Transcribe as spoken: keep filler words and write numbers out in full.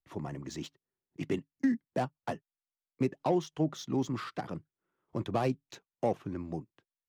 vor meinem Gesicht. Ich bin überall, mit ausdruckslosem Starren und weit offenem Mund.